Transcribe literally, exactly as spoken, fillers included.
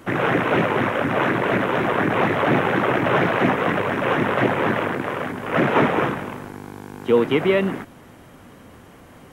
九节鞭。